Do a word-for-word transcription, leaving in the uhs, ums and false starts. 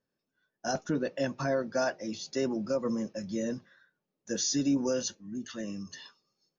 After the empire got a stable government again, the city was reclaimed.